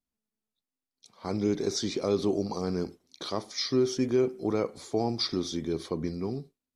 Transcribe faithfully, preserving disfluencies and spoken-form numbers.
Handelt es sich also um eine kraftschlüssige oder formschlüssige Verbindung?